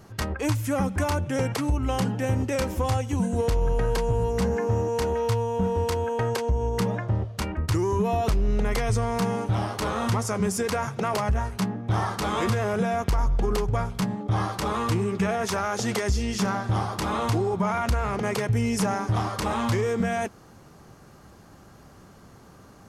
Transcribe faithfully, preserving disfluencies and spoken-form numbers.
If your God they do long, then they for you. Oh, do walk niggas on. Masa me say that now I da. In the leg back, pull back. In Kesha, she get shisha. Obana make a pizza. Amen.